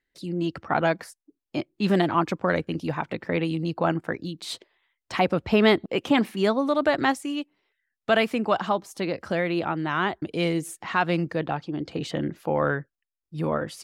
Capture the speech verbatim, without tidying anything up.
unique products. Even in Ontraport, I think you have to create a unique one for each type of payment. It can feel a little bit messy, but I think what helps to get clarity on that is having good documentation for your